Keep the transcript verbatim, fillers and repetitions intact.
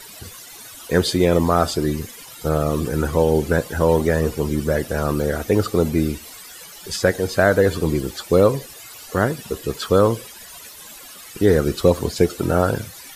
M C Animosity um, and the whole that whole game's gonna be back down there. I think it's gonna be the second Saturday. It's gonna be the twelfth, right? The, the twelfth. Yeah, the twelfth from six to nine.